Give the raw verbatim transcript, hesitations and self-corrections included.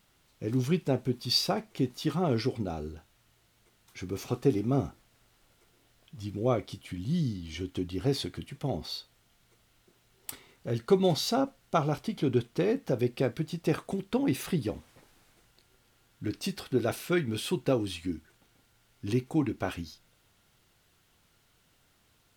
Elle ouvrit un petit sac et tira un journal. Je me frottai les mains. « Dis-moi à qui tu lis, je te dirai ce que tu penses. » Elle commença par l'article de tête avec un petit air content et friand. Le titre de la feuille me sauta aux yeux. « L'Écho de Paris ».